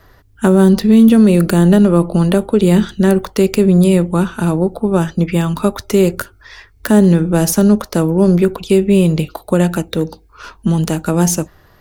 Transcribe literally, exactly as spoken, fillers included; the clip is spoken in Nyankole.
Abantu baingi omu Uganda nibakunda kurya nari kuteeka ebinyeebwa ahabw'okuba nibyanguha kuteeka kandi nibibaasa n'okutaburwa omu by'okurya ebindi kukora akatogo omuntu akabaasa